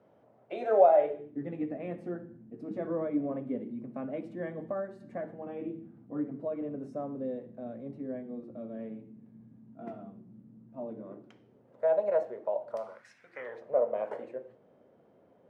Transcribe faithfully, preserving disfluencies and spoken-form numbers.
Either way, you're going to get the answer. It's whichever way you want to get it. You can find the exterior angle first, subtract one eighty, or you can plug it into the sum of the uh, interior angles of a um, polygon. Okay, I think it has to be convex. Who cares? I'm not a math teacher.